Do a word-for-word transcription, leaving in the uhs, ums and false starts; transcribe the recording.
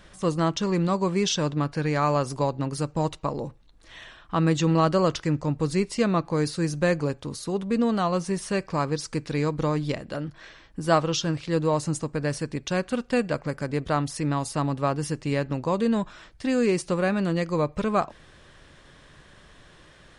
značili mnogo više od materijala zgodnog za potpalu. A među mladalačkim kompozicijama koje su izbegle tu sudbinu nalazi se klavirski trio broj jedan, završen hiljadu osamsto pedeset četvrte. Dakle kad je Brahms imao samo dvadeset jednu godinu, trio je istovremeno njegova prva